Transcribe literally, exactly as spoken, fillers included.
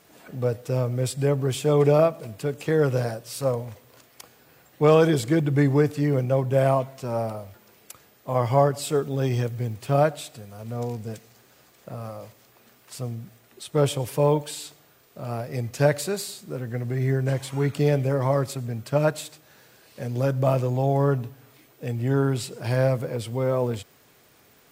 But uh, Miss Deborah showed up and took care of that. So, well, it is good to be with you, and no doubt uh, our hearts certainly have been touched, and I know that uh, some special folks uh, in Texas that are going to be here next weekend, their hearts have been touched and led by the Lord, and yours have as well as